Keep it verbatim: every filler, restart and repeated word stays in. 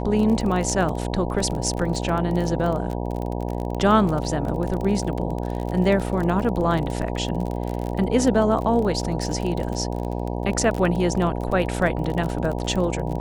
Lean to myself till Christmas brings John and Isabella. John loves Emma with a reasonable, and therefore not a blind affection, and Isabella always thinks as he does, except when he is not quite frightened enough about the children.